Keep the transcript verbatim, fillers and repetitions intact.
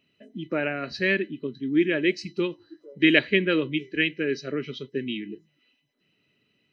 y para hacer y contribuir al éxito de la Agenda dos mil treinta de Desarrollo Sostenible.